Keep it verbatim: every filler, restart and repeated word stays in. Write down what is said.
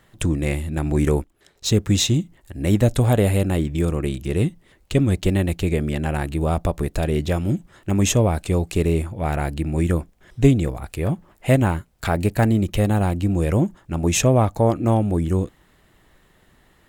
tune na mũirũ. Shape ici nĩ ithatũ harĩa hena ithiorũrĩ igĩrĩ, kĩmwe kĩnene kĩgemie na rangi wa purple ĩtarĩ njamu na mũico wakĩo ũkĩrĩ wa rangi mũirũ. Thĩinĩ wakĩo hena kangĩ kanini kena rangi mwerũ na mũico wako no mũirũ.